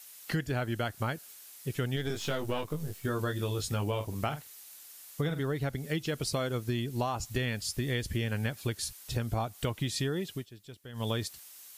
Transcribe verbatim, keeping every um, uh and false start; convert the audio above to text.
Good to have you back, mate. If you're new to the show, welcome. If you're a regular listener, welcome back. We're going to be recapping each episode of The Last Dance, the E S P N and Netflix ten-part docuseries, which has just been released